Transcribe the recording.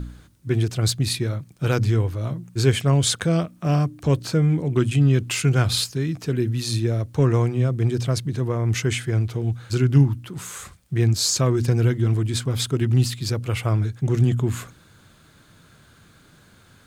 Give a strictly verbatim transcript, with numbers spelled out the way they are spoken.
będzie transmisja radiowa ze Śląska, a potem o godzinie trzynastej telewizja Polonia będzie transmitowała mszę świętą z Rydultów. Więc cały ten region wodzisławsko-rybnicki zapraszamy górników